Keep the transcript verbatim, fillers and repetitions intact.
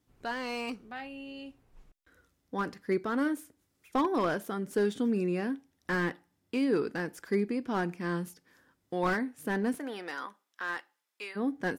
Bye. Bye. Want to creep on us? Follow us on social media at Ew, That's Creepy Podcast, or send us an email at Ew, That's